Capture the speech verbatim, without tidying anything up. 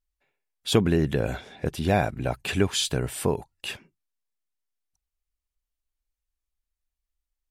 så blir det ett jävla klusterfuck.